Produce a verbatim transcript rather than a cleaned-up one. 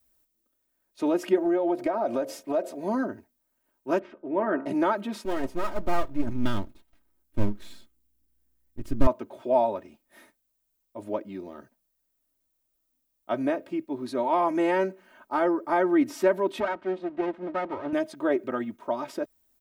So let's get real with God. Let's, let's learn. Let's learn. And not just learn. It's not about the amount, folks. It's about the quality of what you learn. I've met people who say, oh man, I, I read several chapters a day from the Bible, and that's great, but are you processing?